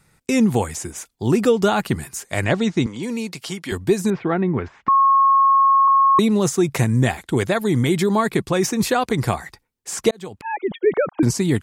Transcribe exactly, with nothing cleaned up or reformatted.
Invoices, legal documents, and everything you need to keep your business running with seamlessly connect with every major marketplace and shopping cart. Schedule package pickup and see your